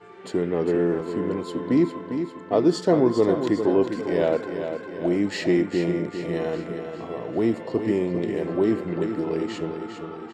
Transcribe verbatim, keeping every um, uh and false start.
to another few minutes with Beef. Uh, this time we're going to take a look at wave shaping and uh, wave clipping and wave manipulation.